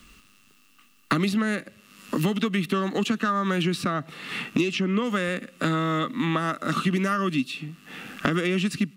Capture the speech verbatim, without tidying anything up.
A my sme v období, v ktorom očakávame, že sa niečo nové uh, má chyby narodiť. A ja vždy